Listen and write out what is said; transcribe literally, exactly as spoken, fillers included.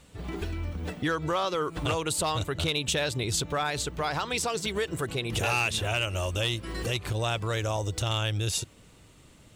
Your brother wrote a song for Kenny Chesney. Surprise, surprise. How many songs has he written for Kenny Chesney? Gosh, I don't know. They they collaborate all the time. This